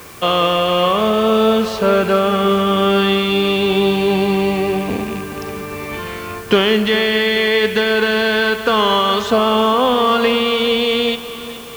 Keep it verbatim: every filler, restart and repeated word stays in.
तुझे दर तो साली